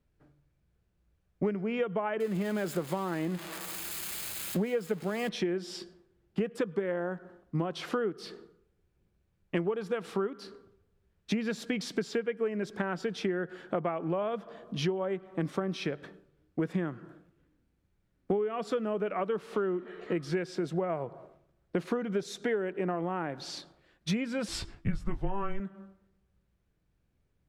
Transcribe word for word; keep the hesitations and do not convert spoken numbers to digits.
When we abide in him as the vine, we as the branches get to bear much fruit. And what is that fruit? Jesus speaks specifically in this passage here about love, joy, and friendship with him. Well, we also know that other fruit exists as well. The fruit of the Spirit in our lives. Jesus is the vine,